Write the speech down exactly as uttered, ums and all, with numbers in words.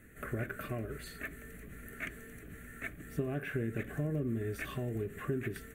correct colors. So actually the problem is how we print this